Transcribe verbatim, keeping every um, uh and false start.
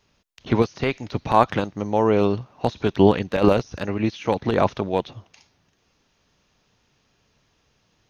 He was taken to Parkland Memorial Hospital in Dallas and released shortly afterward.